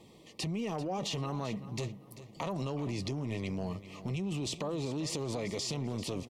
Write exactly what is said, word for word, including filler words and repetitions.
To me, I watch him and I'm like, I don't know what he's doing anymore. When he was with Spurs, at least there was like a semblance of